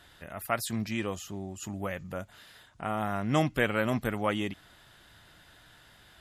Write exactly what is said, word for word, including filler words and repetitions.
a farsi un giro su, sul web, uh, non per, non per voyeurismo.